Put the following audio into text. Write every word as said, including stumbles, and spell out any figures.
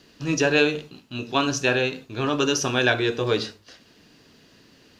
ને જ્યારે મૂકવાનો છે ત્યારે ઘણો બધો સમય લાગી જતો હોય છે.